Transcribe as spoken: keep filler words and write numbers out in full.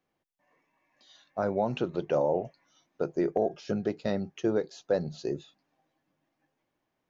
I wanted the doll, but the auction became too expensive.